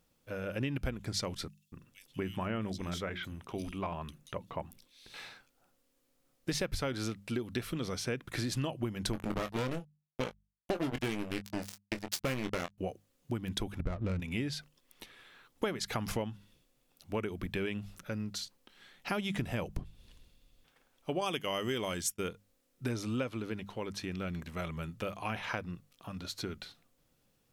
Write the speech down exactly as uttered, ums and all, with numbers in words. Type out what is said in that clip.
uh, an independent consultant with my own organisation called larn dot com. This episode is a little different, as I said, because it's not women talking about learning. But what we'll be doing is, is explaining about what women talking about learning is, where it's come from, what it will be doing, and how you can help. A while ago, I realised that there's a level of inequality in learning development that I hadn't understood